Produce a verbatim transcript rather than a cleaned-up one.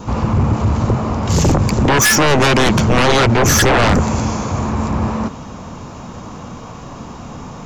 Душа горит, моя душа.